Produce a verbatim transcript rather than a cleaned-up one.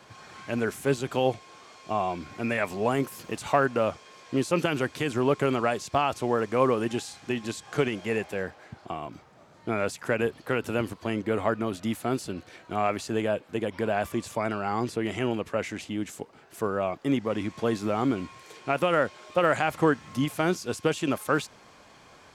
and they're physical, um, and they have length. It's hard to, I mean, sometimes our kids were looking in the right spots or where to go to. They just they just couldn't get it there. Um, you know, that's credit credit to them for playing good, hard-nosed defense. And you know, obviously they got they got good athletes flying around, so yeah, handling the pressure is huge for for uh, anybody who plays them. And I thought our thought our half-court defense, especially in the first